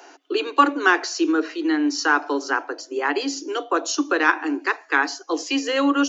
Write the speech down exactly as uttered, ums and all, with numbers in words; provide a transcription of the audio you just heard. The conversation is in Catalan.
L'import màxim a finançar pels àpats diaris no pot superar en cap cas els sis euros